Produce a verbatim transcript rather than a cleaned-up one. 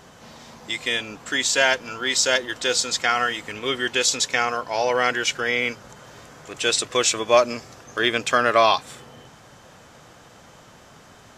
You can preset and reset your distance counter. You can move your distance counter all around your screen with just a push of a button, or even turn it off.